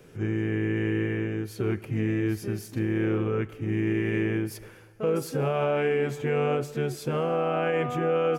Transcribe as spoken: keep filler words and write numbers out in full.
This, a kiss is still a kiss. A sigh is just a sigh, just